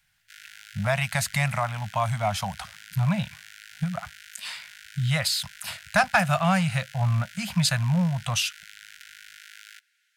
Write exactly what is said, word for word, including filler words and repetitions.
Värikäs kenraali lupaa hyvää showta. No niin, hyvä. Yes. Tämän päivän aihe on ihmisen muutos